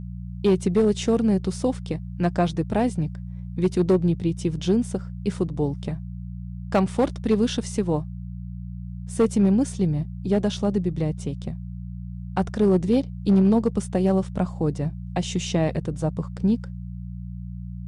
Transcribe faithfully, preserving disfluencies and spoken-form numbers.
И эти бело-черные тусовки на каждый праздник, ведь удобнее прийти в джинсах и футболке. Комфорт превыше всего. С этими мыслями я дошла до библиотеки. Открыла дверь и немного постояла в проходе, ощущая этот запах книг.